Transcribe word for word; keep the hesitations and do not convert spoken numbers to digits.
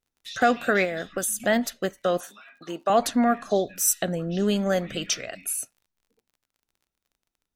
pro career was spent with both the Baltimore Colts and the New England Patriots.